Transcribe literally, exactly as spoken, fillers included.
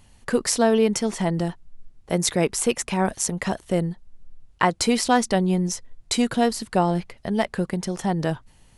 Cook slowly until tender, then scrape six carrots and cut thin. Add two sliced onions, two cloves of garlic and let cook until tender.